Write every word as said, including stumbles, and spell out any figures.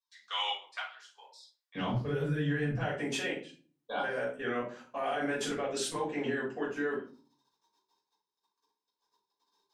to go to after schools. You know, but you're impacting change. Yeah. Uh, you know, uh, I mentioned about the smoking here in Port Jeremy.